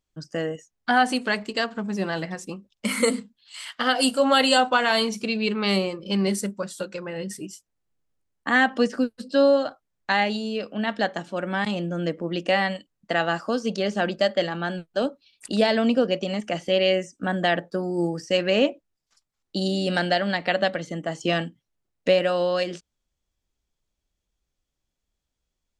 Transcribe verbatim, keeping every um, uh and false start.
ustedes. Ah, sí, prácticas profesionales así. Ajá, ¿y cómo haría para inscribirme en, en ese puesto que me decís? Ah, pues justo hay una plataforma en donde publican trabajos. Si quieres, ahorita te la mando y ya lo único que tienes que hacer es mandar tu C V y mandar una carta de presentación. Pero el